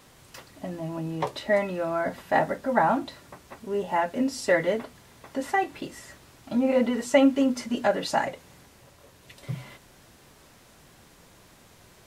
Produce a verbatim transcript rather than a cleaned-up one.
And then when you turn your fabric around, we have inserted the side piece. And you're going to do the same thing to the other side.